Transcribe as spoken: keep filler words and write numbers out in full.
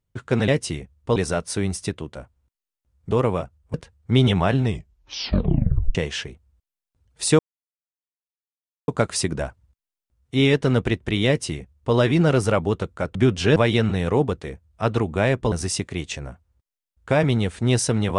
К канализации, поляризацию института. Здорово, вот, минимальный, чайший. Все как всегда. И это на предприятии, половина разработок от бюджета военные роботы, а другая полностью засекречена. Каменев не сомневался.